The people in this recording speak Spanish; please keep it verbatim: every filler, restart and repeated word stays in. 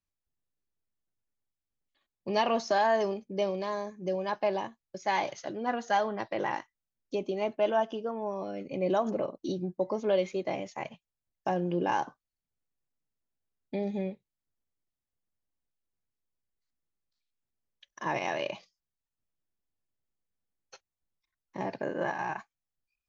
Una rosada de, un, de, una, de una pelada. O sea, sale una rosada de una pelada que tiene el pelo aquí como en, en el hombro y un poco de florecita esa es, ondulado. Ujú. A ver, a ver. La verdad.